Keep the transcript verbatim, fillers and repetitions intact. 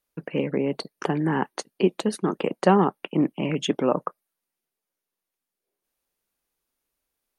period than that, it does not get dark in Ergiblock.